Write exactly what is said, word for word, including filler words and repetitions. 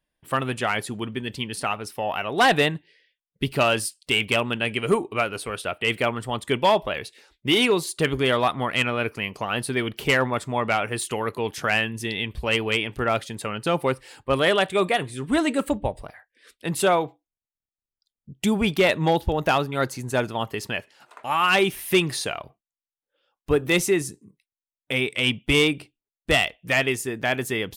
in front of the Giants, who would have been the team to stop his fall at eleven, because Dave Gettleman doesn't give a hoot about this sort of stuff. Dave Gettleman wants good ball players. The Eagles typically are a lot more analytically inclined, so they would care much more about historical trends in, in play weight and production, so on and so forth. But they like to go get him because he's a really good football player. And so, do we get multiple one thousand yard seasons out of Devontae Smith? I think so. But this is a a big bet. That is a, that is a